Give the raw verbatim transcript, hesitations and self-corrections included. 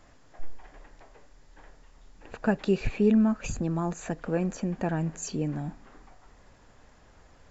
в каких фильмах снимался квентин тарантино